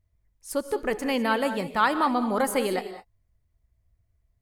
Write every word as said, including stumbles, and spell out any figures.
சொத்து பிரச்சனைனால என் தாய் மாமன் முறை செய்யல.